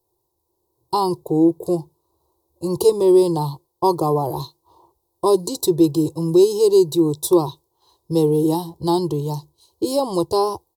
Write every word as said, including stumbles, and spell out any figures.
a nke ukwuu, nke mere na ọ gawara. Ọ dịtụbeghị mgbe ihere dị otu a mere ya na ndụ ya. Ihe mmụta